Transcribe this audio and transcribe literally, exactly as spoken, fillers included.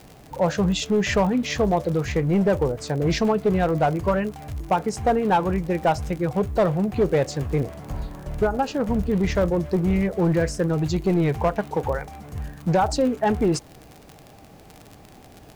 অসহিষ্ণু সহিংস মতাদর্শের নিন্দা করেছেন। এই সময় তিনি আরো দাবি করেন, পাকিস্তানি নাগরিকদের কাছ থেকে হত্যার হুমকিও পেয়েছেন তিনি। প্রাণনাশের হুমকির বিষয় বলতে গিয়ে উইন্ডার্সের নবীজিকে নিয়ে কটাক্ষ করেন। ডাচ এই এমপি